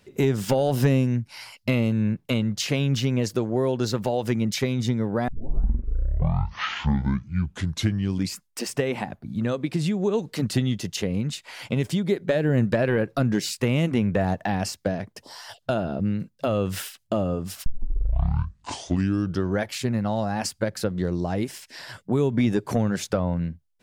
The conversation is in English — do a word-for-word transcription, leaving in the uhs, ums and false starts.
evolving and and changing as the world is evolving and changing around, so that you continually to stay happy, you know, because you will continue to change. And if you get better and better at understanding that aspect um, of of clear direction in all aspects of your life, will be the cornerstone